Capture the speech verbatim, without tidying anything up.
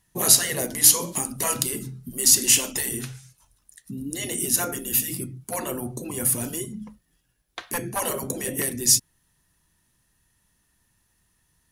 ça il a biso en tant que monsieur le chanteur nini eza bénéfique pour na lokumu ya famille et pour na lokumu ya R D C